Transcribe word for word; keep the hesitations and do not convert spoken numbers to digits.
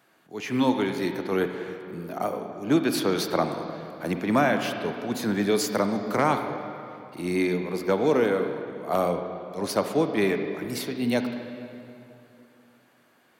Очень много людей, которые любят свою страну, они понимают, что Путин ведет страну к краху. И разговоры о русофобии, они сегодня не актуальны.